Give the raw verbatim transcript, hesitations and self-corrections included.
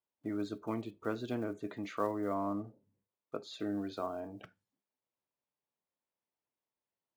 He was appointed president of the Control Yuan, but soon resigned.